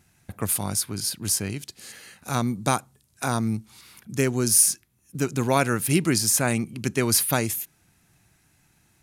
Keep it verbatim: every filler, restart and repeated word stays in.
sacrifice was received. Um, but um, there was, the, the writer of Hebrews is saying, but there was faith